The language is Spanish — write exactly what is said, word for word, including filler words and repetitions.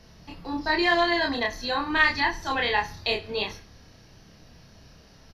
Un periodo de dominación maya sobre las etnias.